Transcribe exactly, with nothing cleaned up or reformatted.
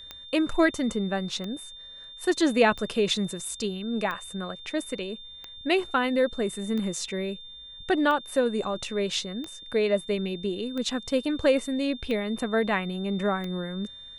Important inventions, such as the applications of steam, gas, and electricity, may find their places in history, but not so the alterations, great as they may be, which have taken place in the appearance of our dining and drawing rooms.